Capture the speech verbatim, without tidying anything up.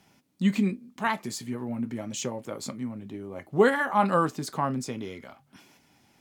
You can practice if you ever wanted to be on the show, if that was something you want to do. Like, where on earth is Carmen Sandiego?